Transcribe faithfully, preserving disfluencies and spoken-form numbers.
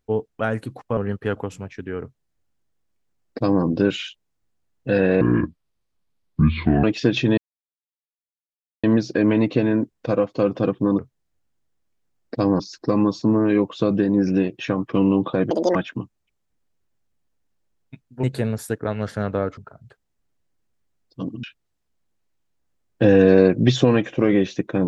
O belki Kupa Olympiakos maçı diyorum. Tamamdır. Ee, Evet. Bir sonraki sonraki seçeneğimiz Emenike'nin taraftarı tarafından. Tamam. Sıklanması mı yoksa Denizli şampiyonluğun kaybettiği maç mı? Bu ülkenin ıslıklanmasına daha çok kanka. Tamam. Ee, bir sonraki tura geçtik kanka.